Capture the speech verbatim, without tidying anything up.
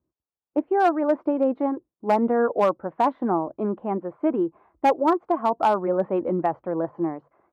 If you're a real estate agent, lender, or professional in Kansas City that wants to help our real estate investor listeners,